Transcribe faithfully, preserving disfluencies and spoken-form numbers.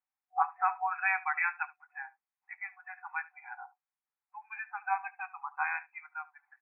अब सब बोल रहे हैं बढ़िया सब कुछ है, लेकिन मुझे समझ नहीं आ रहा। तुम मुझे समझा सकता तो बता यार कि मतलब